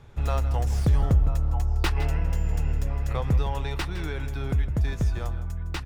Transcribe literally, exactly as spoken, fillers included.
L'attention, comme dans les ruelles de Lutetia.